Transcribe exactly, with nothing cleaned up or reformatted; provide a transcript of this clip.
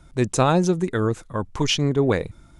The tides of the earth are pushing it away.